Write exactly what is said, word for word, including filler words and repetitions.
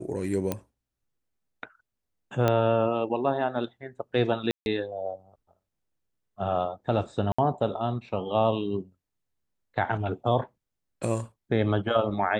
قريبة؟ أه والله أنا الحين تقريبا لي أه ثلاث سنوات الآن شغال كعمل حر اه. في مجال معين.